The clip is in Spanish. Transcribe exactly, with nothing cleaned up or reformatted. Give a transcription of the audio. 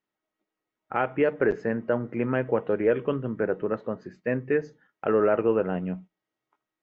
Apia presenta un clima ecuatorial con temperaturas consistentes a lo largo del año.